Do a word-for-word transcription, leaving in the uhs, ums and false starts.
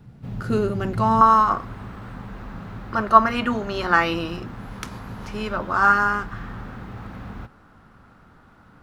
คือมันก็มันก็ไม่ได้ดูมีอะไรที่แบบว่า